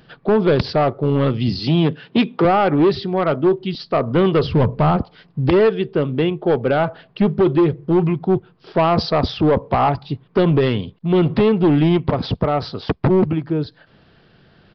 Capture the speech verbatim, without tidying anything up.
conversar com uma vizinha e, claro, esse morador que está dando a sua parte deve também cobrar que o poder público faça a sua parte também, mantendo limpas as praças públicas,